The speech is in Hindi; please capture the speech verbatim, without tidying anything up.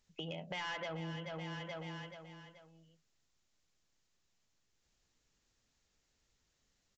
है, मैं आ जाऊंगी आ जाऊंगी आ जाऊंगी आ जाऊंगी।